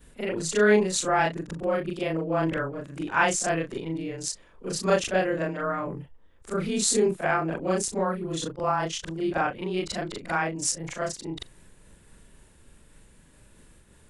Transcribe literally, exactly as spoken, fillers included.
and it was during this ride that the boy began to wonder whether the eyesight of the Indians was much better than their own, for he soon found that once more he was obliged to leave out any attempt at guidance and trust in